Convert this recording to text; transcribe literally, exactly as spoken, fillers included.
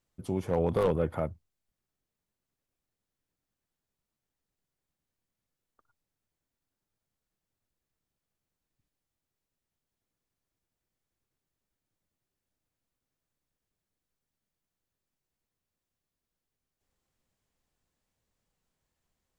足球我都有在看。